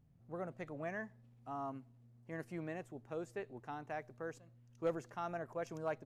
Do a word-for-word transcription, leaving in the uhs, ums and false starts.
We're going to pick a winner. Um, here in a few minutes, we'll post it. We'll contact the person. Whoever's comment or question we like to